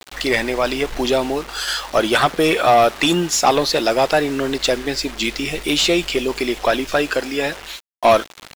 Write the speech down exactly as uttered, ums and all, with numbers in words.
की रहने वाली है पूजा मोर। और यहाँ पे तीन सालों से लगातार इन्होंने चैंपियनशिप जीती है, एशियाई खेलों के लिए क्वालिफाई कर लिया है और